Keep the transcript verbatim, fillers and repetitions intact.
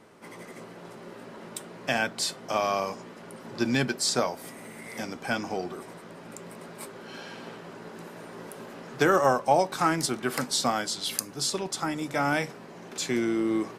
at uh, the nib itself and the pen holder. There are all kinds of different sizes, from this little tiny guy to